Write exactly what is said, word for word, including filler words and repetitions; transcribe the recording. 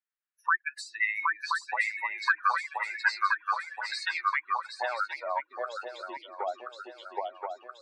frequency, see if we can tell ourselves.